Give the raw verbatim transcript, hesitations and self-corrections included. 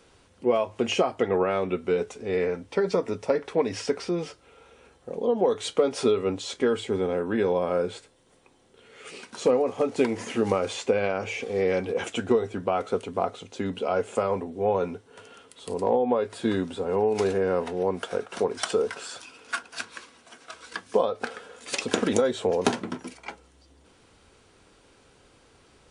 well, been shopping around a bit, and it turns out the Type twenty-sixes are a little more expensive and scarcer than I realized. So I went hunting through my stash, and after going through box after box of tubes, I found one. So in all my tubes, I only have one Type twenty-six. But it's a pretty nice one.